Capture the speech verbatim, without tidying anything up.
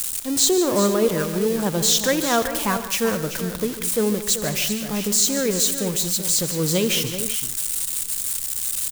And sooner or later, we will have a straight-out capture of a complete film expression by the serious forces of civilization.